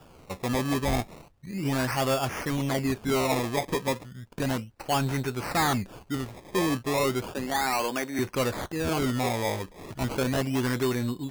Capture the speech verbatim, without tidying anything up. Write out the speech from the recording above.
So maybe you're gonna, you know, have a, a scene, maybe if you're on a rocket that's gonna plunge into the sun, you just fully blow this thing out, or maybe you've got a stereo monologue, and so maybe you're gonna do it in